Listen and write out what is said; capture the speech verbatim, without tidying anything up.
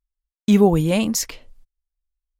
Ivoriansk